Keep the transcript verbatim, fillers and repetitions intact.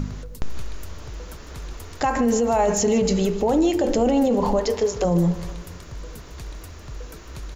Как называются люди в Японии, которые не выходят из дома?